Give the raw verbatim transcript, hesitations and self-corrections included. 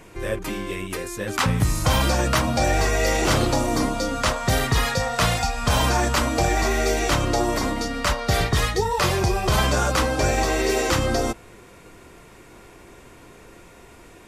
That B A S S, baby. I like the way you move. I like the way you move. Woo, I love the way you move.